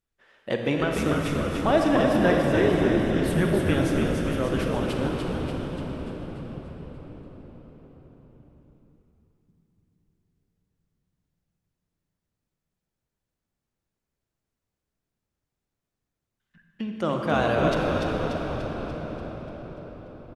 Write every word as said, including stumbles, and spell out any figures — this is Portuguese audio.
É bem maçante, mas o Netflix, isso recompensa, no final das contas, né? Então, cara,